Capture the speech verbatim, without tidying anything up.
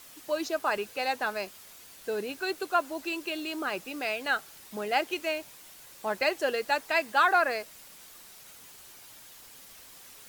पयशे फारीक केल्यात हांवें, तरीकय तुका बुकिंग केल्ली म्हायती मेळना म्हळ्यार कितें? हॉटेल चलयतात काय गाडो रे?